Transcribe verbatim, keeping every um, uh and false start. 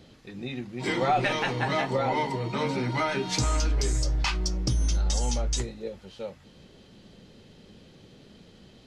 It needed to be growling. Growling. Don't say body charge me. Nah, I want my kid, yeah, for sure.